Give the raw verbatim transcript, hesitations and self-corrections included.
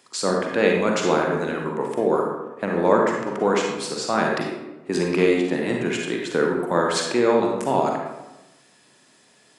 are today much lighter than ever before, and a larger proportion of society is engaged in industries that require skill and thought.